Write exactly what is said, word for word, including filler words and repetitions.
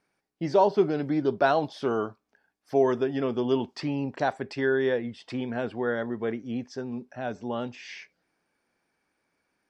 He's also going to be the bouncer for the, you know, the little team cafeteria. Each team has where everybody eats and has lunch.